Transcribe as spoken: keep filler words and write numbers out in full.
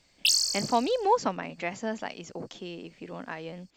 and for me most of my dresses like is okay if you don't iron